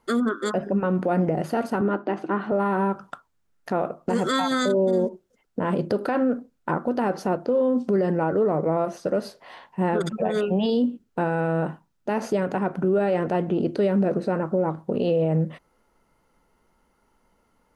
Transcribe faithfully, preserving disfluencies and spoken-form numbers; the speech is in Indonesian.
tes Mm-mm. kemampuan dasar sama tes akhlak. Kalau tahap satu. Mm-mm. Nah, itu kan aku tahap satu bulan lalu lolos. Terus eh, bulan Mm-mm. ini eh, tes yang tahap dua yang tadi itu yang barusan aku lakuin.